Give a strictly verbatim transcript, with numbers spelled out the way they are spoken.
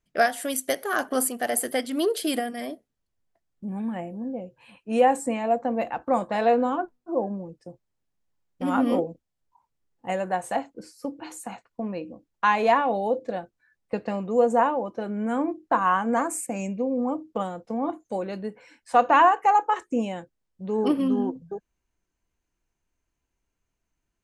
Eu acho um espetáculo, assim, parece até de mentira, né? Não é, mulher. E assim, ela também. ah, Pronto, ela não agou muito. Não Uhum. agou. Ela dá certo, super certo comigo. Aí a outra, que eu tenho duas, a outra não tá nascendo uma planta, uma folha, de, só tá aquela partinha do, do, Uhum. do